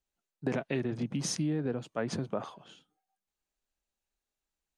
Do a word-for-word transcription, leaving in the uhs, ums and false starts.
de la Eredivisie de los Países Bajos.